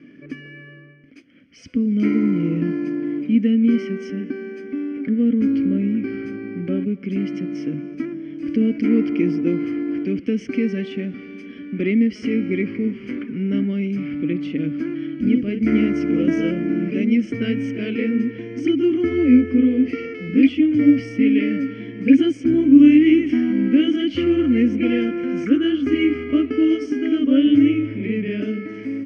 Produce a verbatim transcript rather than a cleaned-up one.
С полнолуния и до месяца у ворот моих бабы крестятся. Кто от водки сдох, кто в тоске зачах, бремя всех грехов на моих плечах. Не поднять глаза, да не встать с колен за дурную кровь, да чуму в селе, да за смуглый вид, да за черный взгляд, за дожди в покос, да больных ребят.